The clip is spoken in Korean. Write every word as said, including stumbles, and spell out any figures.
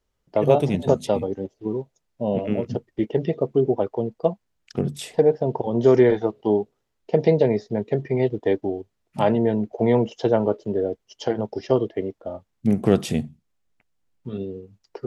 나가 그것도 차 찾자 괜찮지. 막 이런 식으로. 어, 음, 어차피 캠핑카 끌고 갈 거니까 그렇지. 태백산 그 언저리에서 또 캠핑장 있으면 캠핑해도 되고 아니면 공영 주차장 같은 데다 주차해놓고 쉬어도 되니까. 음, 그렇지. 음, 그